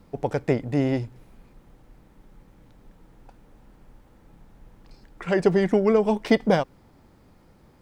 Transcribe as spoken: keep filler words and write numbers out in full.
ปกติดีใครจะไปรู้แล้วเขาคิดแบบ